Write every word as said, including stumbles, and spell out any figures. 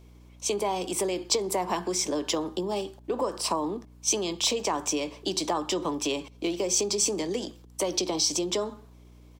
现在以色列正在欢呼喜乐中，因为如果从新年吹角节一直到住棚节有一个先知性的例，在这段时间中